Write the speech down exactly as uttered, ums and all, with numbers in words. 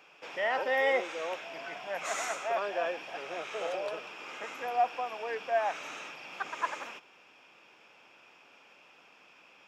Kathy! There you go. Come on, guys. Pick that up on the way back.